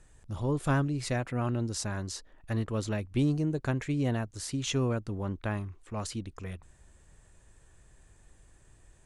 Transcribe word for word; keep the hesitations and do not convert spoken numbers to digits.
The whole family sat around on the sands, and it was like being in the country and at the seashore at the one time, Flossie declared.